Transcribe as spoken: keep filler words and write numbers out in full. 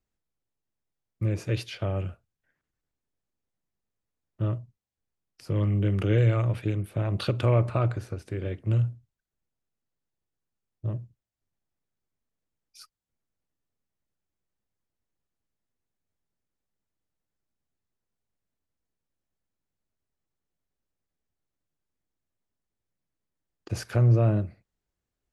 Nee, ist echt schade. Ja, so in dem Dreh, ja, auf jeden Fall. Am Treptower Park ist das direkt, ne? Ja. Das kann sein.